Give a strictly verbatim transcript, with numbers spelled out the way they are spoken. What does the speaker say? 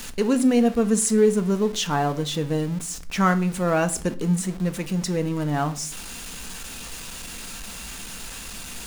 It was made up of a series of little childish events, charming for us but insignificant to anyone else.